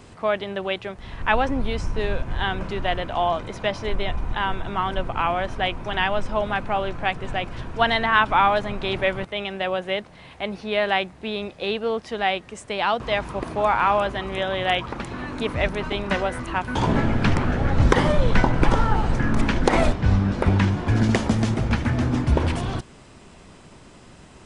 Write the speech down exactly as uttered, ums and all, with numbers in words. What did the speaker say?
cord in the weight room. I wasn't used to um, do that at all, especially the um, amount of hours. Like when I was home, I probably practiced like one and a half hours and gave everything, and that was it. And here, like being able to like stay out there for four hours and really like give everything, that was tough.